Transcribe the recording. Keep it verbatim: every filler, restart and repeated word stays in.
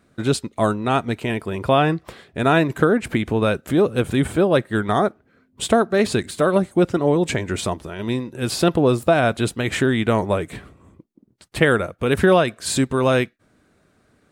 just are not mechanically inclined. And I encourage people that feel, if you feel like you're not, start basic. Start like with an oil change or something. I mean, as simple as that. Just make sure you don't like tear it up. But if you're like super like